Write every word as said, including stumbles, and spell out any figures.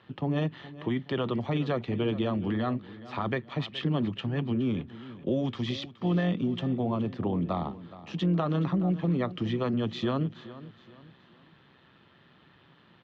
통해 도입되려던 화이자 개별 계약 물량 사백팔십칠만 육천 회분이 오후 두 시 십 분에 인천공항에 들어온다. 추진단은 항공편이 약 두 시간여 지연